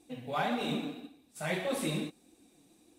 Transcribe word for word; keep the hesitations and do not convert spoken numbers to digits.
guanine, cytosine,